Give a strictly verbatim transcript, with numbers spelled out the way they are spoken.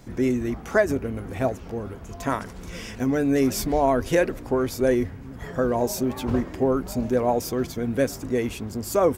Be the president of the health board at the time. And when the smaller hit, of course, they heard all sorts of reports and did all sorts of investigations and so forth.